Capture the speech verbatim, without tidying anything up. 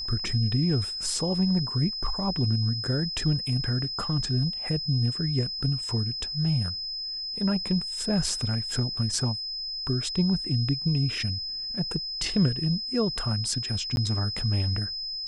opportunity of solving the great problem in regard to an Antarctic continent had never yet been afforded to man, and I confess that I felt myself bursting with indignation at the timid and ill-timed suggestions of our commander.